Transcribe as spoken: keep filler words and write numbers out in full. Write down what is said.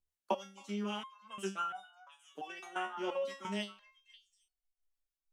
こんにちは、まずは、これからよろしくね。